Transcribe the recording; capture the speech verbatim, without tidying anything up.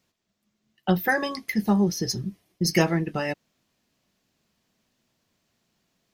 Affirming Catholicism is governed by a